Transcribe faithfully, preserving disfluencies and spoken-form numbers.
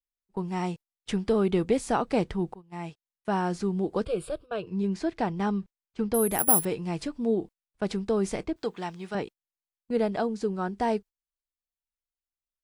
của ngài. Chúng tôi đều biết rõ kẻ thù của ngài, và dù mụ có thể rất mạnh nhưng suốt cả năm, chúng tôi đã bảo vệ ngài trước mụ, và chúng tôi sẽ tiếp tục làm như vậy. Người đàn ông dùng ngón tay